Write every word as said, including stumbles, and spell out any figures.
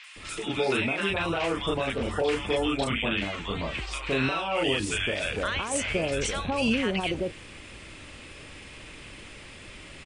He voted ninety-nine dollars per month and opposed for only one hundred twenty-nine dollars per month. So now what do you say? I say, tell me how to get...